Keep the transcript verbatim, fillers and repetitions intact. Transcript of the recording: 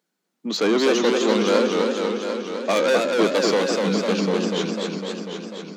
Não sei, eu vi as fotos de um gajo. Ah, é, está só, são muitas fotos.